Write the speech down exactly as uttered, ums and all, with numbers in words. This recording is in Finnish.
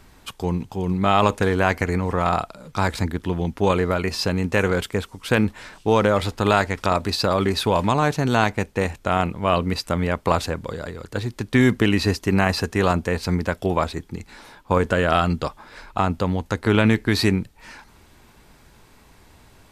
Kun, kun mä aloittelin lääkärin uraa kahdeksankymmentäluvun puolivälissä, niin terveyskeskuksen vuodeosaston lääkekaapissa oli suomalaisen lääketehtaan valmistamia placeboja, joita sitten tyypillisesti näissä tilanteissa, mitä kuvasit, niin hoitaja antoi. Anto, mutta kyllä nykyisin